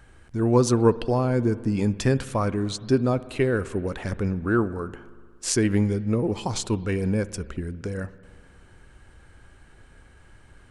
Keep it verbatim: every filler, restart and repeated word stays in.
There was a reply that the intent fighters did not care for what happened rearward, saving that no hostile bayonets appeared there.